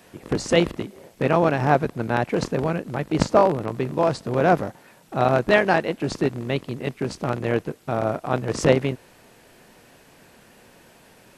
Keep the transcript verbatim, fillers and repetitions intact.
for safety. They don't want to have it in the mattress. They want it, it might be stolen or be lost or whatever. Uh, they're not interested in making interest on their, uh, on their savings.